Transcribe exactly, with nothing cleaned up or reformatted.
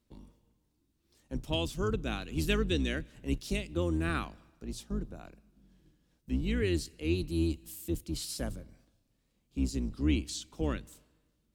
And Paul's heard about it. He's never been there, and he can't go now, but he's heard about it. The year is A D fifty-seven. He's in Greece, Corinth.